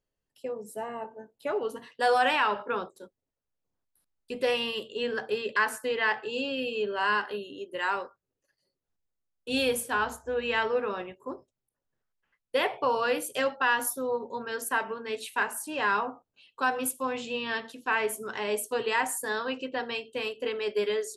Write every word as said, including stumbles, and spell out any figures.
Que eu usava. Que eu uso. Da L'Oréal, pronto. Que tem hil- hi- ácido hira- hila- hidral. Isso, ácido hialurônico. Depois eu passo o meu sabonete facial com a minha esponjinha que faz é, esfoliação e que também tem tremedeira